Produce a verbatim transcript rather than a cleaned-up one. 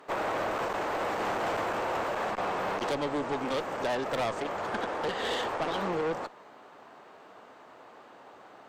Hindi ka mabubugnot dahil traffic. Parang road